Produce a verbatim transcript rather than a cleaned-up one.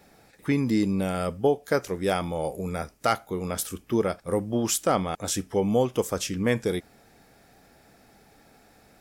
Quindi in bocca troviamo un attacco e una struttura robusta, ma si può molto facilmente